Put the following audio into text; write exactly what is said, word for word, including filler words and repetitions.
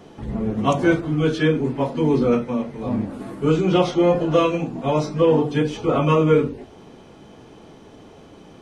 Акырет күнге чейин урпактуу болуп жатат. Өзүнүн жакшы көргөн кулдарынын арасында болуп жетиштүү амал берип